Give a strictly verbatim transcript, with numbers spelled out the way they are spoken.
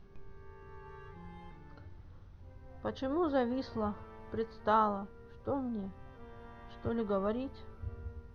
Почему зависла, предстала? Что мне, что ли, говорить?